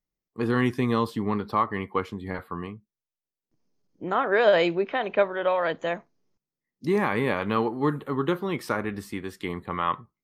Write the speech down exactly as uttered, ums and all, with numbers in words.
Is there anything else you want to talk or any questions you have for me? Not really. We kind of covered it all right there. Yeah, yeah. No, we're we're definitely excited to see this game come out.